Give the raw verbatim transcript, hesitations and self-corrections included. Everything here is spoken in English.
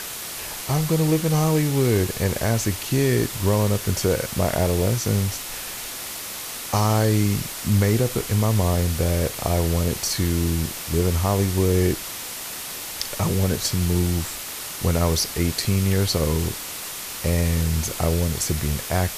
I'm going to live in Hollywood. And as a kid growing up into my adolescence, I made up in my mind that I wanted to live in Hollywood. I wanted to move when I was eighteen years old, and I wanted to be an actor.